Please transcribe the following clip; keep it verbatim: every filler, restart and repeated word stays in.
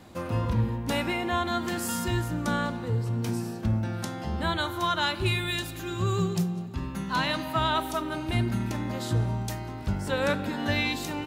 Maybe none of this is my business. None of what I hear is true. I am far from the mint condition. Circulation